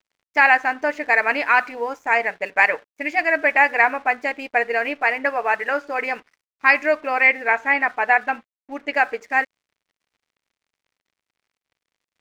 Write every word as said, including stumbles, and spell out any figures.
చాలా సంతోషకరమని ఆర్టీఓ సాయిరాం తెలిపారు. శనిశంకరంపేట గ్రామ పంచాయతీ పరిధిలోని పన్నెండవ వార్డులో సోడియం హైడ్రోక్లోరైడ్ రసాయన పదార్థం పూర్తిగా పిచికారీ